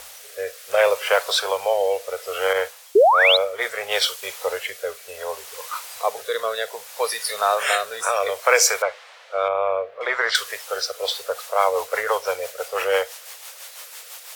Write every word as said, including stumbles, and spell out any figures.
najlepšie, ako si len mohol, pretože uh, lídri nie sú tí, ktorí čítajú knihy o lídroch. Alebo ktorí majú nejakú pozíciu na, na výsledky. Áno, presne tak. Uh, lídri sú tí, ktorí sa proste tak správajú prirodzene, pretože